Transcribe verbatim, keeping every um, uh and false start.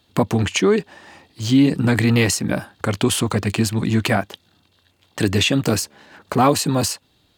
papunkčiui jį nagrinėsime kartu su katekizmu Juket. trisdešimtas klausimas.